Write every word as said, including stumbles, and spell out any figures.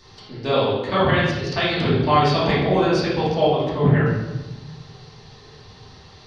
Though coherence is taken to imply something more than a simple form of coherence.